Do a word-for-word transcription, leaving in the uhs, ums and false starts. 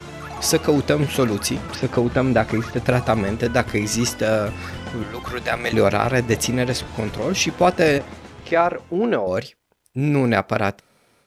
să căutăm soluții, să căutăm dacă există tratamente, dacă există lucruri de ameliorare, de ținere sub control și poate chiar uneori, nu neapărat